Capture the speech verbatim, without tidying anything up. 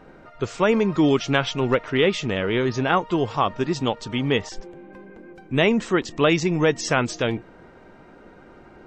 The Flaming Gorge National Recreation Area is an outdoor hub that is not to be missed. Named for its blazing red sandstone